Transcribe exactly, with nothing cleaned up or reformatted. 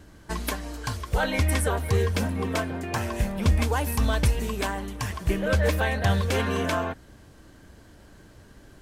Qualities of a good woman. You be wife material. They know they find them anyhow.